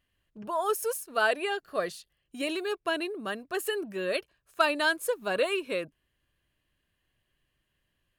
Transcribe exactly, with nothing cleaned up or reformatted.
بہٕ اوسُس واریاہ خوش ییٚلہ مےٚ پنٕنۍ من پسند گٲڑۍ فاینانسہٕ ورٲے ہیٔژ۔